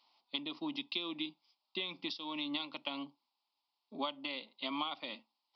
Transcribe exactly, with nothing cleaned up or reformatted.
e ndefuuji keewɗi teeŋti so woni ñankatan wadde e maafe